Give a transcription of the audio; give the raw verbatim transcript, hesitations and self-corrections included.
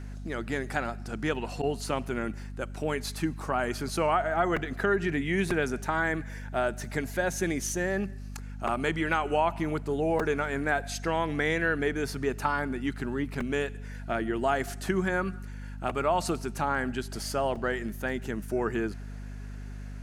you know, again, kind of to be able to hold something that points to Christ. And so I, I would encourage you to use it as a time uh, to confess any sin. Uh, maybe you're not walking with the Lord in, in that strong manner. Maybe this would be a time that you can recommit uh, your life to him. Uh, but also it's a time just to celebrate and thank him for his